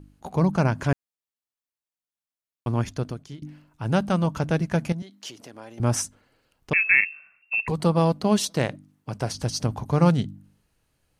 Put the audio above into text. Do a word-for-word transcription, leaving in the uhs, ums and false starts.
心から感謝。このひととき、あなたの語りかけに聞いてまいります。言葉を通して私たちの心に